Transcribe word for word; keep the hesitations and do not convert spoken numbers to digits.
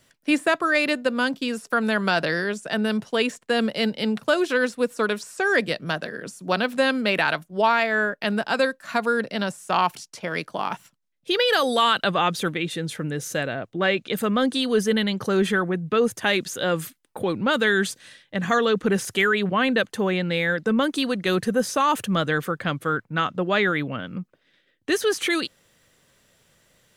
He separated the monkeys from their mothers and then placed them in enclosures with sort of surrogate mothers, one of them made out of wire and the other covered in a soft terry cloth. He made a lot of observations from this setup, like if a monkey was in an enclosure with both types of, quote, mothers, and Harlow put a scary wind-up toy in there, the monkey would go to the soft mother for comfort, not the wiry one. This was true